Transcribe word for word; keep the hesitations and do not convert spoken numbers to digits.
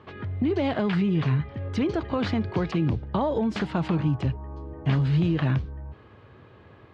Nu bij Elvira. twintig procent korting op al onze favorieten. Elvira.